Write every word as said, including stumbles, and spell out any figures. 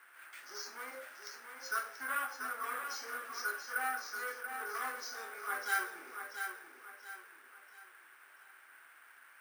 जिसमें सत्रह करोड़ से सत्रह से नौ से भी बचा